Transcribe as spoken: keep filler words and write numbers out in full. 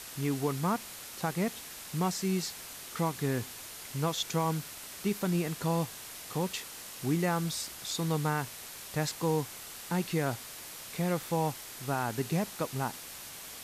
như Walmart, Target, Macy's, Kroger, Nordstrom, Tiffany and Co, Coach, Williams, Sonoma, Tesco, IKEA, Carrefour và The Gap cộng lại.